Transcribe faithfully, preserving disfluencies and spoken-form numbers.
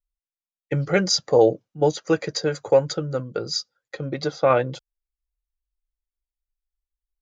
In principle, multiplicative quantum numbers can be defined.